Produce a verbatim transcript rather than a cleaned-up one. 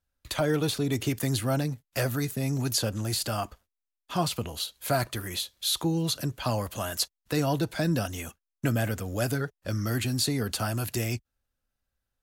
tirelessly to keep things running, everything would suddenly stop. Hospitals, factories, schools, and power plants, they all depend on you. No matter the weather, emergency, or time of day,